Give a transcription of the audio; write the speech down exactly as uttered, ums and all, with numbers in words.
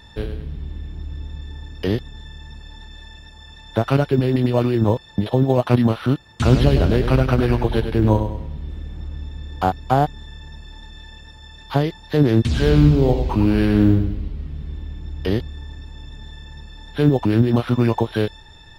え？だからてめえ耳悪いの？日本語わかります？感謝いらねえから金よこせっての。あ、あ。はい、せんえん。せんおくえん。え？せんおくえん今すぐよこせ。